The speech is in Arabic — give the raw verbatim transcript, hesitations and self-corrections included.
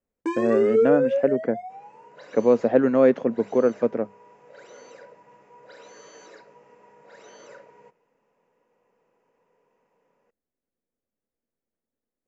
آه، انما مش حلو ك... كباصة. حلو ان هو يدخل بالكرة الفترة.